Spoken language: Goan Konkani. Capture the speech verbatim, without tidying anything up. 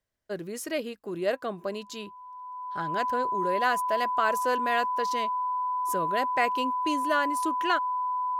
सर्विस रे ही कुरियर कंपनीची. हांगां थंय उडयलां आसतलें पार्सल मेळत तशें. सगळें पॅकिंग पिंजलां आनी सुटलां.